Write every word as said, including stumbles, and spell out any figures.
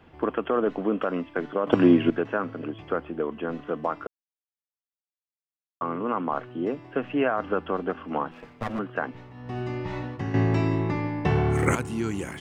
Purtător de cuvânt al Inspectoratului Județean pentru Situații de Urgență Bacău, în luna martie, să fie arzător de frumoase. La mulți ani! Radio Iași.